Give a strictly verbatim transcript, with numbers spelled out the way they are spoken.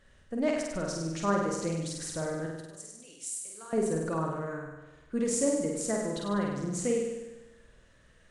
The next person who tried this dangerous experiment was his niece, Eliza Garner, who descended several times and saved